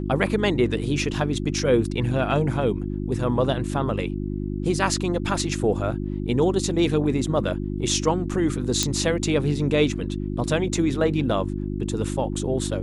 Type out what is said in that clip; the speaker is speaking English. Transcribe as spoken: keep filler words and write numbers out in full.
I recommended that he should have his betrothed in her own home with her mother and family. His asking a passage for her in order to leave her with his mother is strong proof of the sincerity of his engagement, not only to his lady love, but to the fox also.